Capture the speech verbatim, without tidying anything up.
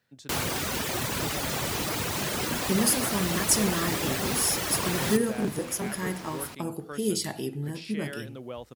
Wir müssen von nationalen Egos zu einer höheren Wirksamkeit auf europäischer Ebene übergehen.